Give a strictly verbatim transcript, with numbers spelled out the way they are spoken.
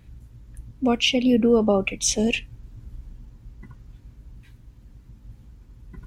What shall you do about it, sir?